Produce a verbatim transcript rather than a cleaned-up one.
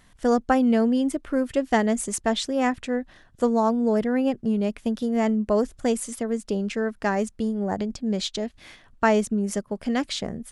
Philip by no means approved of Venice, especially after the long loitering at Munich, thinking that in both places there was danger of Guy's being led into mischief by his musical connections.